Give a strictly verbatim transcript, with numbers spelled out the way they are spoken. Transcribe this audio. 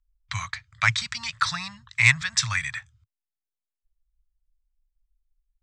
book by keeping it clean and ventilated.